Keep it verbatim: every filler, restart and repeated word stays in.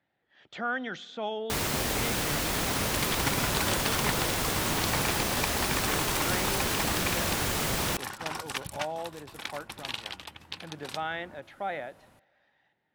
Turn your souls over all that is apart from him. And the divine uh, triad